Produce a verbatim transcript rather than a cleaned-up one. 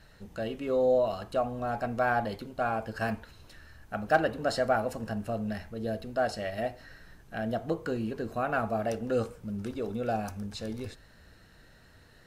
một cái video ở trong Canva để chúng ta thực hành. À, bằng cách là chúng ta sẽ vào cái phần thành phần này. Bây giờ chúng ta sẽ à, nhập bất kỳ cái từ khóa nào vào đây cũng được. Mình ví dụ như là mình sẽ